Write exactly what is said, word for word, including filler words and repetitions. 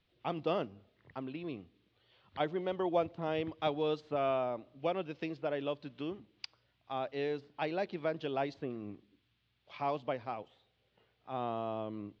I'm done. I'm leaving. I remember one time I was uh, one of the things that I love to do uh, is I like evangelizing house by house. Um,